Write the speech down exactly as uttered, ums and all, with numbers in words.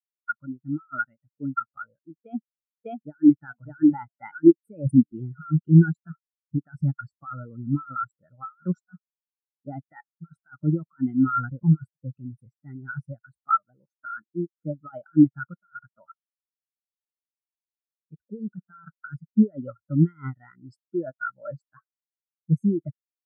Onko niitä maalareita kuinka paljon itse, ja annetaanko he päättää itse esimerkiksi hankinnoista, siitä asiakaspalvelun ja maalaustyön laadusta, ja että vastaako jokainen maalari omasta tekemisestään ja asiakaspalvelustaan itse vai annetaanko tarkat ohjeet. Että kuinka tarkkaan se työjohto määrää niistä työtavoista ja siitä